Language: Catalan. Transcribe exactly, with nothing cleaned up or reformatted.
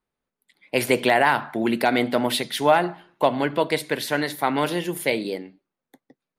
Es declarà públicament homosexual quan molt poques persones famoses ho feien.